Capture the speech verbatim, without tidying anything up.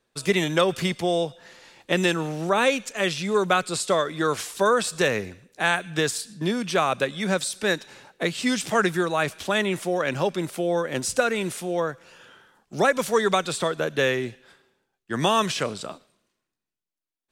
was getting to know people. And then right as you were about to start your first day at this new job that you have spent a huge part of your life planning for and hoping for and studying for, right before you're about to start that day, your mom shows up.